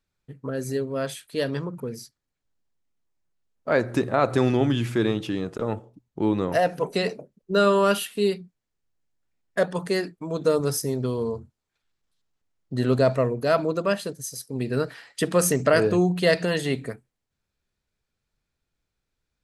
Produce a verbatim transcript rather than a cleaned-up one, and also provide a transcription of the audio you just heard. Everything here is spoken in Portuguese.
mas eu acho que é a mesma coisa. Ah, é- tem, ah, tem um nome diferente aí, então? Ou não? É porque, não, eu acho que é porque mudando assim do de lugar para lugar muda bastante essas comidas, né? Tipo assim, pra tu É. o que é canjica?